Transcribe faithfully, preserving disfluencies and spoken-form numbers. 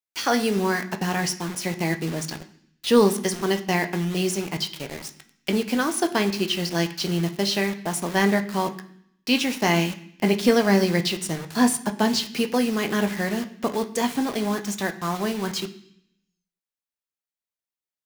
tell you more about our sponsor, Therapy Wisdom. Jules is one of their amazing educators, and you can also find teachers like Janina Fisher, Bessel van der Kolk, Deidre Fay, and Akila Riley Richardson, plus a bunch of people you might not have heard of, but will definitely want to start following once you